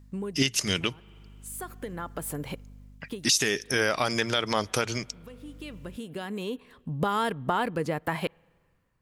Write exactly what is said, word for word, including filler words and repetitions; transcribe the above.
eğitmiyordum. İşte e, annemler mantarın bar bar bajata hai.